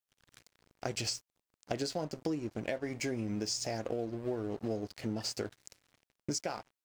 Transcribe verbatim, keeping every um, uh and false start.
I just, I just want to believe in every dream this sad old world, world can muster. This guy,